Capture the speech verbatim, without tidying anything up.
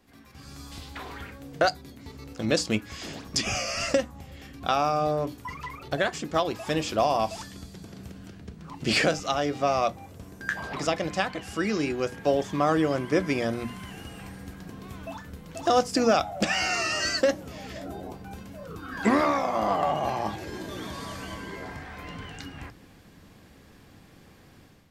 Ah, it missed me. uh, I could actually probably finish it off because I've uh, because I can attack it freely with both Mario and Vivian. Now let's do that.